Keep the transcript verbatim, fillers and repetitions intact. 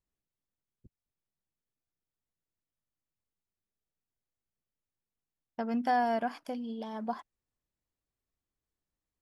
طب انت رحت البحر؟